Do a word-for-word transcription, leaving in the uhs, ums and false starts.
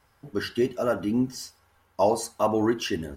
Besteht allerdings aus Aborigines.